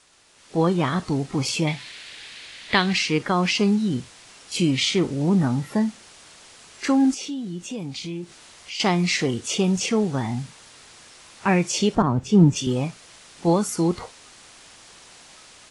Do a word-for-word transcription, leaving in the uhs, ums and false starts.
伯牙独不宣。当时高深异，举世无能分。终期一见之，山水千秋闻。尔其宝境节，博俗土。